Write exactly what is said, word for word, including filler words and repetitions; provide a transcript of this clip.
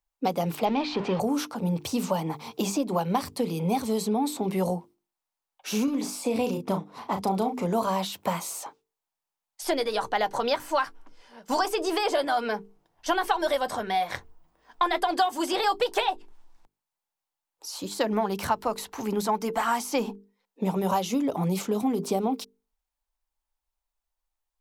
Madame Flamèche était rouge comme une pivoine et ses doigts martelaient nerveusement son bureau. Jules serrait les dents, attendant que l'orage passe. « Ce n'est d'ailleurs pas la première fois. Vous récidivez, jeune homme. J'en informerai votre mère. En attendant, vous irez au piquet !»« Si seulement les Crapox pouvaient nous en débarrasser !» murmura Jules en effleurant le diamant qui